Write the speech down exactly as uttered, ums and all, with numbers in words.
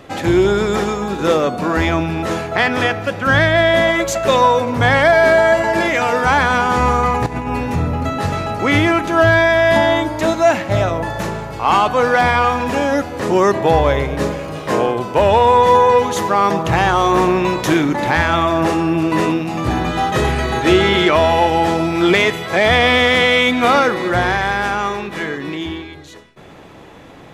To the brim and let the drinks go merrily around. We'll drink to the health of a rounder, poor boy, hoboes from town to town. The only thing a rounder needs